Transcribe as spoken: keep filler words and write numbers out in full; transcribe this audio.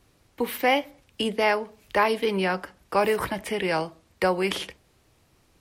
Bwffe, iddew, dau finiog, goruwch naturiol, dowyllt.